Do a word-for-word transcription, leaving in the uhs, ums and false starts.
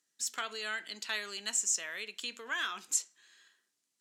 probably aren't entirely necessary to keep around.